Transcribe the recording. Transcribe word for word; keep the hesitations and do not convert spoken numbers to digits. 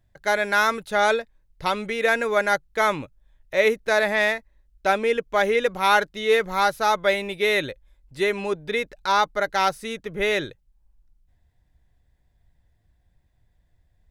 एकर नाम छल 'थम्बिरन वनक्कम'। एहि तरहेँ तमिल पहिल भारतीय भाषा बनि गेल जे मुद्रित आ प्रकाशित भेल।